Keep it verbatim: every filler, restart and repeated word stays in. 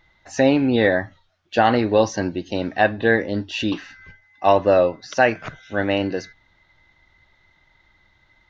That same year, Johnny Wilson became editor-in-chief, although Seith remained as